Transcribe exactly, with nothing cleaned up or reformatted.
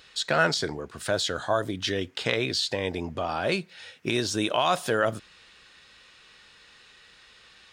Wisconsin, where Professor Harvey J. Kaye is standing by. He is the author of